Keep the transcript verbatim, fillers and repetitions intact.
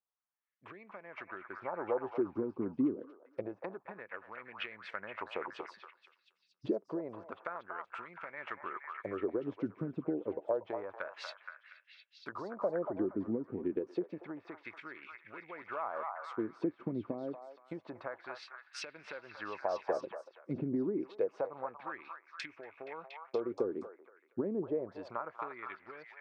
Green Financial Group is not a registered broker-dealer and is independent of Raymond James Financial Services. Jeff Green is the founder of Green Financial Group and is a registered principal of R J F S. The Green Financial Group is located at sixty-three sixty-three Woodway Drive, Suite six twenty-five, Houston, Texas seven seven zero five seven, and can be reached at seven one three, two four four, three zero three zero. Raymond James is not affiliated with